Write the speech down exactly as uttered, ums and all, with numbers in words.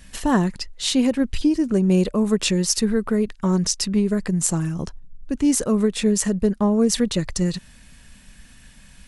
fact, she had repeatedly made overtures to her great-aunt to be reconciled, but these overtures had been always rejected.